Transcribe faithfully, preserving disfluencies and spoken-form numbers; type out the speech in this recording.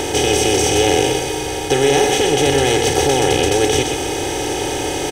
P C C A. The reaction generates chlorine, which